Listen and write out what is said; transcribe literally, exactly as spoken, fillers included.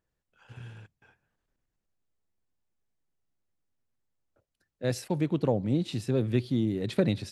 É, se for ver culturalmente, você vai ver que é diferente,